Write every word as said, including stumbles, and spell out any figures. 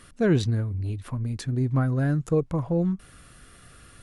There is no need for me to leave my land, thought Pahom.